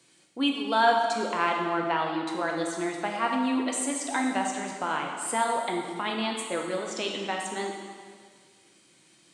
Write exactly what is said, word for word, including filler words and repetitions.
We'd love to add more value to our listeners by having you assist our investors buy, sell, and finance their real estate investment